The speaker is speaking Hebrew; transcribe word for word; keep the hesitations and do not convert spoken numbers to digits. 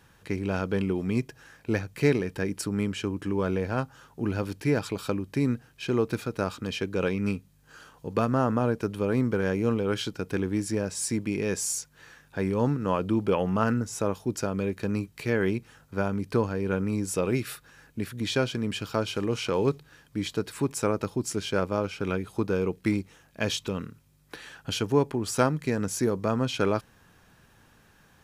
הקהילה הבינלאומית להקל את העיצומים שהוטלו עליה ולהבטיח לחלוטין שלא תפתח נשק גרעיני. אובמה אמר את הדברים בריאיון לרשת הטלוויזיה סי בי אס. היום נועדו בעומן שר החוץ האמריקני קרי ועמיתו האיראני זריף לפגישה שנמשכה שלוש שעות בהשתתפות שרת החוץ לשעבר של האיחוד האירופי אשטון. השבוע פורסם כי הנשיא אובמה שלח